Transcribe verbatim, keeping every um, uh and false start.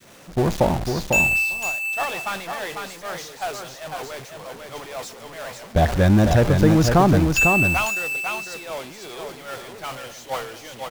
Or false. Or false. Charlie finally married his first cousin, Emma Wedgwood. Nobody else would marry him. Back then, that type of thing was common. Was common. Founder of the A C L U, the American Communist Lawyers Union.